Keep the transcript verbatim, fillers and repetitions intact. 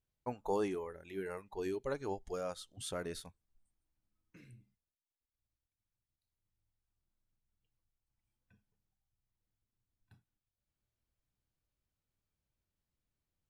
un código, ¿verdad? Liberar un código para que vos puedas usar eso.